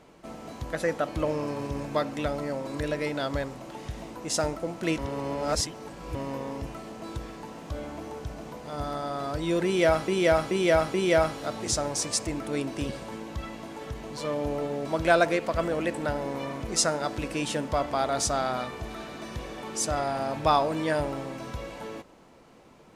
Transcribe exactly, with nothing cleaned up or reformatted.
Kasi tatlong bag lang yung nilagay namin. Isang complete uh, uh, urea, urea, urea, urea at isang sixteen twenty. So maglalagay pa kami ulit ng isang application pa para sa sa baon niyang